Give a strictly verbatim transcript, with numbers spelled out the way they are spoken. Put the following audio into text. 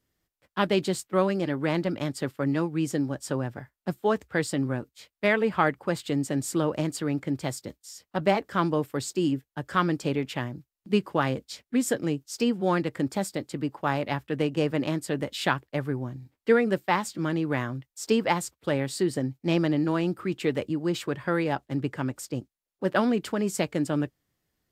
Are they just throwing in a random answer for no reason whatsoever? A fourth person wrote, barely hard questions and slow answering contestants. A bad combo for Steve, a commentator chimed. Be quiet. Recently, Steve warned a contestant to be quiet after they gave an answer that shocked everyone. During the Fast Money round, Steve asked player Susan, name an annoying creature that you wish would hurry up and become extinct. With only twenty seconds on the